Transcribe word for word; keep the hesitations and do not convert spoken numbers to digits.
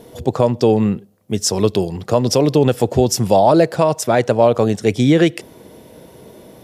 Nachbarkanton mit Solothurn. Kanton Solothurn hat vor kurzem Wahlen gehabt, zweiter Wahlgang in die Regierung.